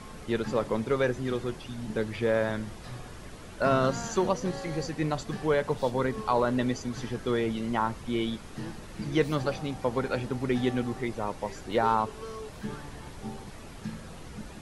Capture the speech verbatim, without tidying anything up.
je docela kontroverzní rozhodčí, takže uh, souhlasím s tím, že City nastupuje jako favorit, ale nemyslím si, že to je nějaký jednoznačný favorit a že to bude jednoduchý zápas. Já